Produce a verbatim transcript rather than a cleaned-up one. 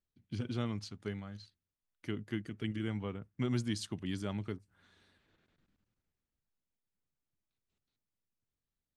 Já, já não te chatei mais. Que, eu- que, que eu tenho de ir embora. Mas, mas diz, desculpa, ias dizer alguma coisa.